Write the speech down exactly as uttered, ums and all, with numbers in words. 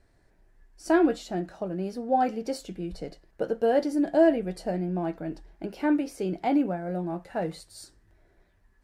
Sandwich tern colonies are widely distributed, but the bird is an early returning migrant and can be seen anywhere along our coasts.